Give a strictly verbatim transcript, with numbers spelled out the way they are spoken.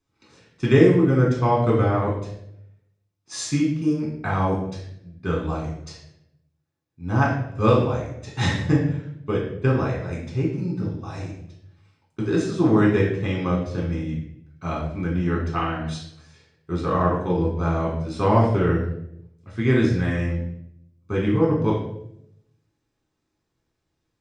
Today, we're going to talk about seeking out delight, not the light, but delight, like taking delight. This is a word that came up to me uh, from the New York Times. There was an article about this author. I forget his name, but he wrote a book.